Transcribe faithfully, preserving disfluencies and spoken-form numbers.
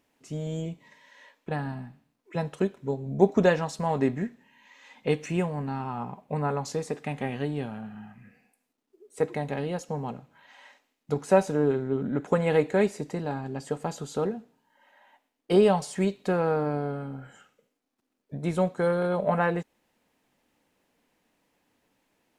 plein, plein de trucs, bon, beaucoup d'agencements au début. Et puis on a, on a lancé cette quincaillerie, euh, cette quincaillerie à ce moment-là. Donc ça, c'est le, le- le premier écueil, c'était la, la surface au sol. Et ensuite, euh, disons que on a laissé